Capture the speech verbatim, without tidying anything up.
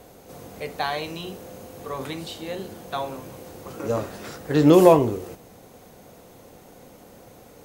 A tiny provincial town. Yeah, it is no longer.